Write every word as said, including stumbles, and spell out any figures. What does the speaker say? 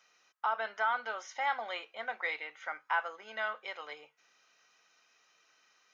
Abbandondo's family immigrated from Avellino, Italy.